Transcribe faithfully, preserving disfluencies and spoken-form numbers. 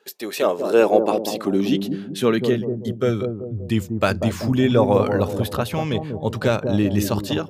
C'était aussi un vrai rempart psychologique sur lequel ils peuvent déf pas défouler leur, heu, leur frustration, mais en tout cas les les sortir